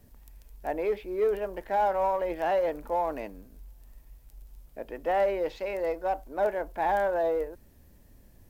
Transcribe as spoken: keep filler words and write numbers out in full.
And he used to use them to cart all his hay and corn in. But today, you see, they've got motor power. They